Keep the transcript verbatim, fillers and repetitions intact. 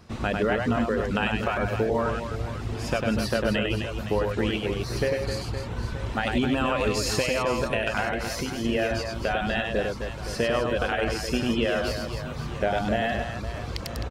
My direct number is nine five four, seven seven eight, four three eight six. My email is sales at I C E S dot net. That's sales at I C E S dot net.